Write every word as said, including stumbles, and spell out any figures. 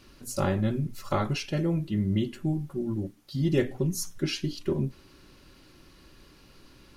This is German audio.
Mit seinen Fragestellungen die Methodologie der Kunstgeschichte und